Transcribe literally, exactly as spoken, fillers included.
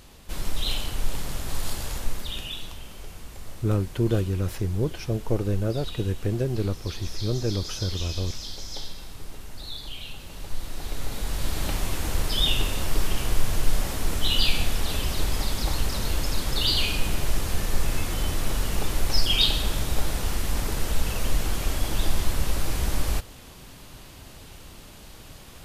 La altura y el azimut son coordenadas que dependen de la posición del observador.